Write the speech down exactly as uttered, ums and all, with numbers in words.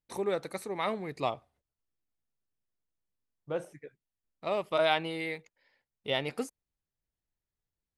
يدخلوا يتكاثروا معاهم ويطلعوا. بس كده. اه فيعني، يعني قصة.